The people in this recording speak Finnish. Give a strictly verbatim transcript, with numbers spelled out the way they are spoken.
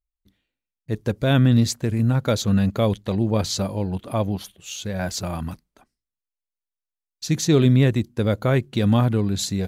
että pääministeri Nakasonen kautta luvassa ollut avustus jää saamatta. Siksi oli mietittävä kaikkia mahdollisia